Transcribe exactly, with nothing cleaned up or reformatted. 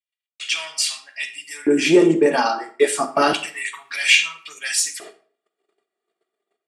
Johnson è di ideologia liberale e fa parte del Congressional Progressive